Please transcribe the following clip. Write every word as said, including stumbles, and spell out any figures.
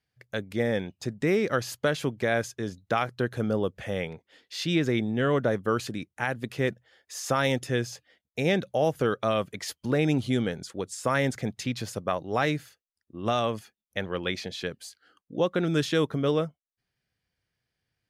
again. Today, our special guest is Doctor Camilla Pang. She is a neurodiversity advocate, scientist, and author of Explaining Humans: What Science Can Teach Us About Life, Love, and Relationships. Welcome to the show, Camilla.